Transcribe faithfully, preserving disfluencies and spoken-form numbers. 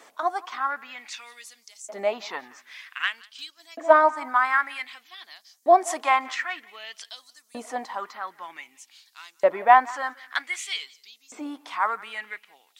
other Caribbean tourism destinations, and Cuban exiles in Miami and Havana once again trade words over the recent hotel bombings. I'm Debbie Ransom, and this is B B C Caribbean Report.